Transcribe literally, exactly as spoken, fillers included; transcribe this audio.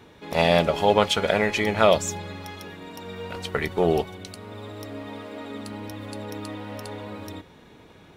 And a whole bunch of energy and health. That's pretty cool.